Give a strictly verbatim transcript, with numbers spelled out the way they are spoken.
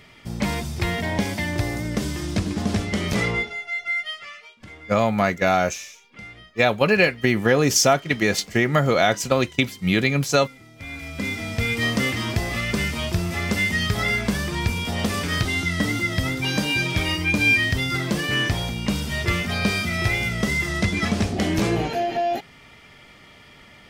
Oh my gosh. Yeah, wouldn't it be really sucky to be a streamer who accidentally keeps muting himself?